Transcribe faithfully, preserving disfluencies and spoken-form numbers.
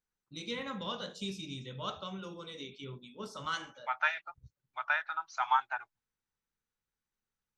लेकिन है ना बहुत अच्छी सीरीज है, बहुत कम लोगों ने देखी होगी, वो समांतर। बताइए तो बताइए तो नाम, समांतर।